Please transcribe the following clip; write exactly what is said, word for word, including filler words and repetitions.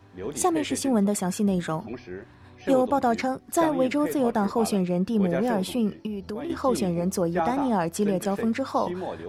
下面是新闻的详细内容。有报道称，在维州自由党候选人蒂姆·威尔逊与独立候选人佐伊·丹尼尔激烈交锋之后，